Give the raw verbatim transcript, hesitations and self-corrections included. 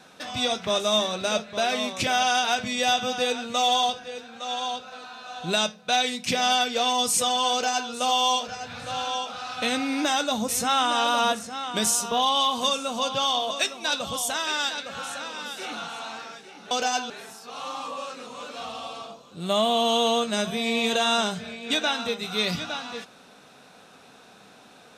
بیاد بالا. لبیک ابی عبدالله لبیک یا سار الله ان الحسین مصباح الهدى ان الحسین لا نظیره. یه بنده دیگه